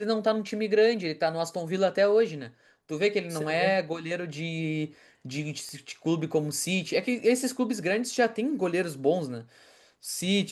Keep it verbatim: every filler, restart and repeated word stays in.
não tá num time grande, ele tá no Aston Villa até hoje, né? Tu vê que ele não Sim. é goleiro de, de, de clube como o City. É que esses clubes grandes já tem goleiros bons, né? City,